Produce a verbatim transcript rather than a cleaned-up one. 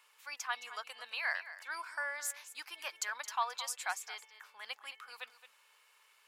Every time you look in the mirror. Through Hers, you can get dermatologist-trusted, clinically proven